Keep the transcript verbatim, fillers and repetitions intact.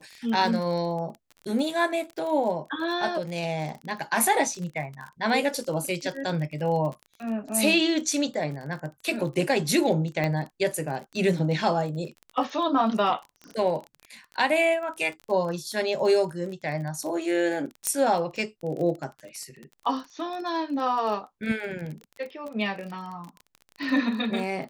あうんうん。の、ウミガメと、ああとね、なんかアザラシみたいな、名前がちょっと忘れちゃったんだけど、うんうん。セイウチみたいな、なんか結構うん。でかいジュゴンみたいなやつがいるのね、ハワイに。あ、そうなんだ。そう。あれは結構一緒に泳ぐみたいな、そういうツアーは結構多かったりする。あ、そうなんだ。うん。めっちゃ興味あるな。ね。